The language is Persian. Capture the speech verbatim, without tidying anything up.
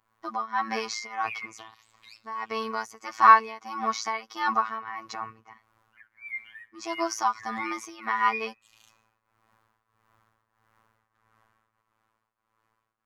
رو با هم به اشتراک میذارن و به این واسطه فعالیت‌های مشترکی هم با هم انجام میدن. میشه گفت ساختمون مثل یه محله